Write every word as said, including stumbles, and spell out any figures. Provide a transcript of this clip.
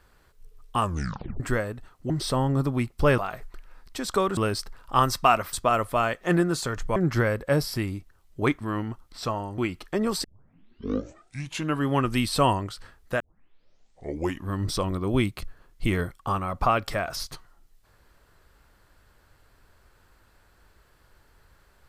on the Dread One Song of the Week playlist. Just go to the list on Spotify, Spotify and in the search bar, Dread S C Weight Room Song Week, and you'll see each and every one of these songs that are Weight Room Song of the Week here on our podcast.